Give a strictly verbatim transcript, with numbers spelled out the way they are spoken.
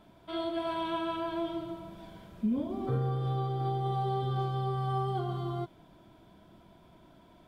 more.